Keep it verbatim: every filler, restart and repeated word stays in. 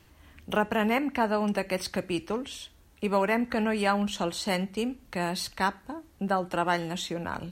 Reprenem cada un d'aquests capítols i veurem que no hi ha un sol cèntim que escapa del treball nacional.